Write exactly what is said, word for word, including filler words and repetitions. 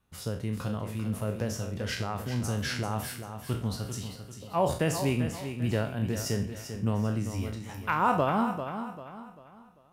Seitdem kann er auf jeden Fall besser wieder schlafen und sein Schlafrhythmus hat sich auch deswegen wieder ein bisschen normalisiert. Aber